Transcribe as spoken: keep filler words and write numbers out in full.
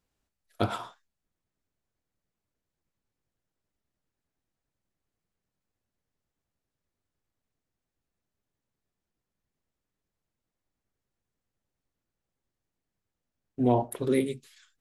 Ờ, một ly